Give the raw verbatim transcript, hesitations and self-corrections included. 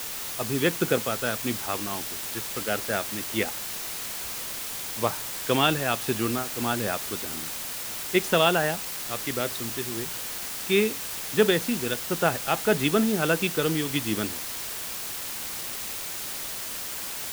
अभिव्यक्त कर पाता है अपनी भावनाओं को, जिस प्रकार से आपने किया। वाह! कमाल है आपसे जुड़ना, कमाल है आपको जानना। एक सवाल आया आपकी बात सुनते हुए कि जब ऐसी विरक्तता है, आपका जीवन ही हालाँकि कर्मयोगी जीवन है।